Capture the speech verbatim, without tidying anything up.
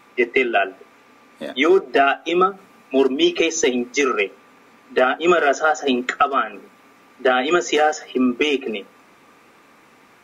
jettee ilaalte. Yoo daa'ima mormii keessa hin jirre, daa'ima rasaasa hin qabaanne, daa'ima siyaasa hin beekne